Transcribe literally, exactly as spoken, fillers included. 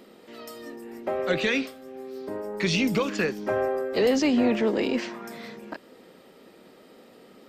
Okay? Because you got it. It is a huge relief.